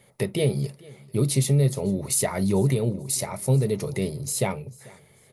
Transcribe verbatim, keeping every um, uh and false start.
的电影，尤其是那种武侠有点武侠风的那种电影，像